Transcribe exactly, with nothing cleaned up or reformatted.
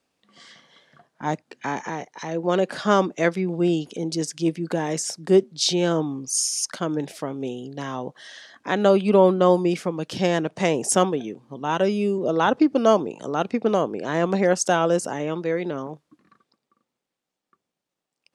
I I I, I want to come every week and just give you guys good gems coming from me. Now, I know you don't know me from a can of paint. Some of you, a lot of you, a lot of people know me. A lot of people know me. I am a hairstylist. I am very known.